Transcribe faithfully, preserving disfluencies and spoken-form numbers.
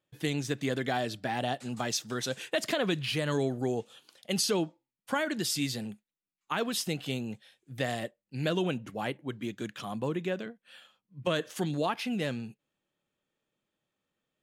things that the other guy is bad at and vice versa. That's kind of a general rule. And so prior to the season, I was thinking that Melo and Dwight would be a good combo together. But from watching them